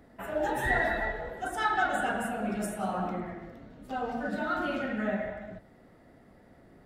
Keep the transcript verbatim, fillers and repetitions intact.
So let's start, let's talk about this episode we just saw here. So for John, Dave, and Rick,